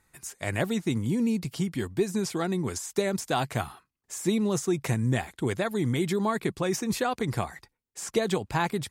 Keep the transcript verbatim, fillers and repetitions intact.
and everything you need to keep your business running with Stamps dot com. Seamlessly connect with every major marketplace and shopping cart. Schedule package